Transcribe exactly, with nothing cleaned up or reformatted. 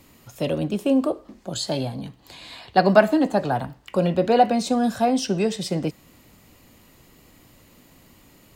cero coma veinticinco por seis años. La comparación está clara. Con el P P la pensión en Jaén subió sesenta y